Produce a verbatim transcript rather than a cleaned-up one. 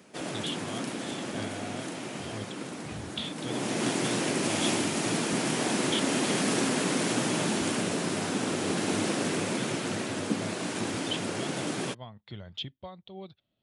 is van, hogy van külön csippantód,